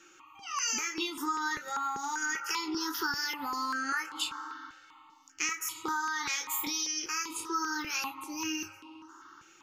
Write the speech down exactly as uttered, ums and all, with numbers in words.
W for watch, W for watch. X for X-ray, X for X-ray.